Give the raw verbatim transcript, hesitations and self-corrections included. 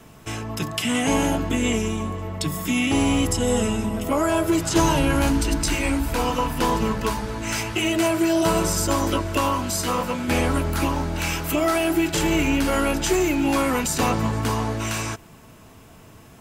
that can't be defeated. For every tyrant a tear for the vulnerable, in every loss all the bones of a miracle. For every dreamer a dream we're unstoppable.